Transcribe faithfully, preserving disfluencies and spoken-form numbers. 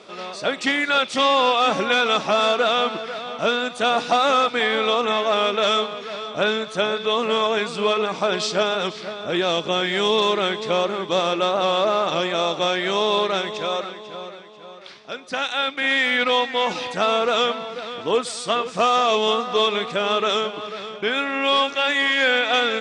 سكينة أهل الحرم أنت حامل العلم أنت ذو العز والحشم يا غيور كربلاء يا غيور كربلاء أنت أمير محترم ذو الصفا وذو الكرم بالرقي